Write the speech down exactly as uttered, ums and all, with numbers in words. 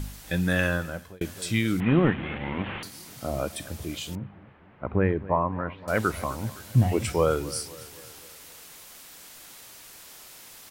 And then I played two newer games uh, to completion. I played Bomb Rush Cyberpunk, nice. which was